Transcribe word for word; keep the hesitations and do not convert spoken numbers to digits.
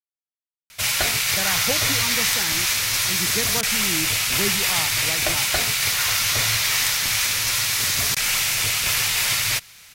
that I hope you understand and you get what you need where you are right now.